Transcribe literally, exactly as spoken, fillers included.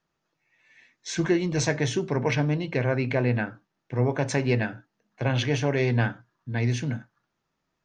Zuk egin dezakezu proposamenik erradikalena, probokatzaileena, transgresoreena, nahi duzuna.